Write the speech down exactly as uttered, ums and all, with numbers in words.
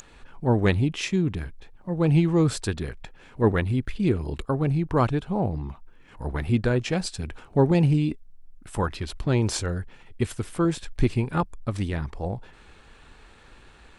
or when he chewed it, or when he roasted it, or when he peeled, or when he brought it home, or when he digested, or when he... For 'tis plain, sir, if the first picking up of the apple